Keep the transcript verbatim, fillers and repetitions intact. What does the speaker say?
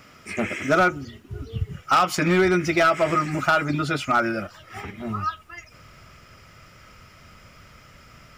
जरा आपसे निवेदन है कि आप अपने मुखार बिंदु से सुना दे जरा।